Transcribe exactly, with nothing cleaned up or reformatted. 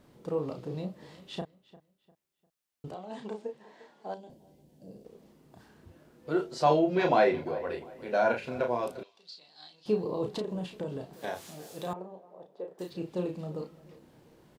അത്രേ ഉള്ളൂ. അതിന് എന്താണ് വേണ്ടത്? അതിന് ഒരു സൗമ്യമായിരിക്കും അവിടെ ഈ ഡയറക്ഷന്റെ ഭാഗത്ത്. എനിക്ക് ഒച്ചെടുക്കുന്ന ഇഷ്ടമല്ല. ഒരാൾ ഒച്ചെടുത്ത് ചീത്ത വിളിക്കുന്നത്